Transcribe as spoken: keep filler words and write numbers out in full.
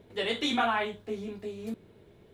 จะได้ตีมอะไรตีมตีม